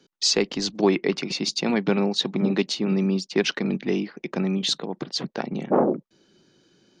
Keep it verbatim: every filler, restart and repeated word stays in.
Всякий сбой этих систем обернулся бы негативными издержками для их экономического процветания.